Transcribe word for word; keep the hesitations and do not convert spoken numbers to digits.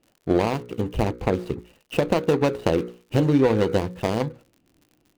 lock and cap pricing. Check out their website, henry oil dot com,